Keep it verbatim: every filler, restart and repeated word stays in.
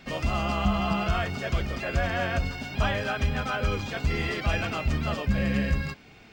Tomar, hai che moito que ver, baila miña Maruxa, aquí baila na punta do pé.